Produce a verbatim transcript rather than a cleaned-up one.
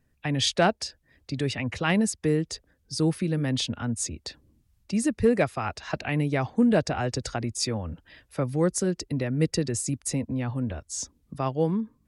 Eine Stadt, die durch ein kleines Bild so viele Menschen anzieht. Diese Pilgerfahrt hat eine jahrhundertealte Tradition, verwurzelt in der Mitte des siebzehnten Jahrhunderts. Warum?